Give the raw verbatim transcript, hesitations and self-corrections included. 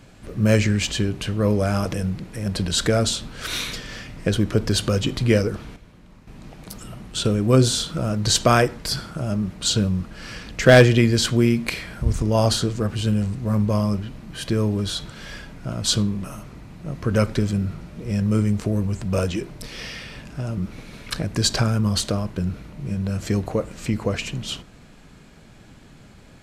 measures to, to roll out and, and to discuss as we put this budget together. So it was, uh, despite um, some tragedy this week with the loss of Representative Brumbaugh, still was uh, some uh, productive in, in moving forward with the budget. Um, at this time, I'll stop and, and uh, field a few questions.